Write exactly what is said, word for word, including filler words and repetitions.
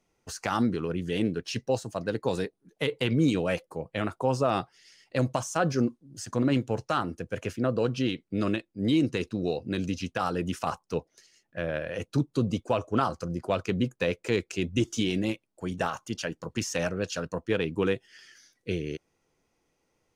scambio, lo rivendo, ci posso fare delle cose, è, è mio, ecco, è una cosa, è un passaggio secondo me importante, perché fino ad oggi non è, niente è tuo nel digitale di fatto, eh, è tutto di qualcun altro, di qualche big tech che detiene quei dati, c'ha i propri server, c'ha le proprie regole, e